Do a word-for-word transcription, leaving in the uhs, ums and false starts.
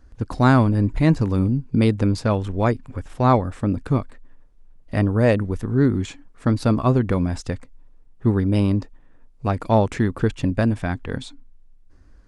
The clown and Pantaloon made themselves white with flour from the cook, and red with rouge from some other domestic, who remained, like all true Christian benefactors.